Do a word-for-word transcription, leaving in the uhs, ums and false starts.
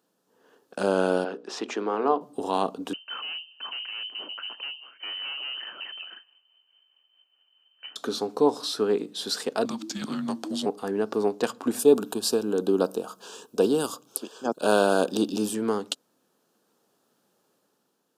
euh, cet humain-là aura de que son corps serait, se serait adapté à une, apesanteur, à une apesanteur plus faible que celle de la Terre. D'ailleurs, euh, les, les humains